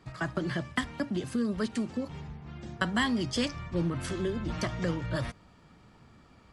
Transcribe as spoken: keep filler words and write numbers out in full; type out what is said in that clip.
thỏa thuận hợp tác cấp địa phương với Trung Quốc và ba người chết gồm một phụ nữ bị chặt đầu ở